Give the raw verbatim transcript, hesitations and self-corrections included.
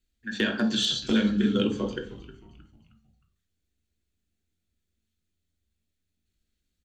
في محدش طلع من البيت بقاله فترة فترة